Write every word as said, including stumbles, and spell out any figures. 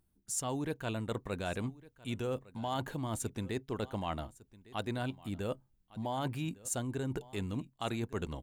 സൗര calendar പ്രകാരം ഇത് മാഘമാസത്തിന്റെ തുടക്കമാണ്, അതിനാൽ ഇത് മാഗി സംഗ്രന്ദ് എന്നും അറിയപ്പെടുന്നു.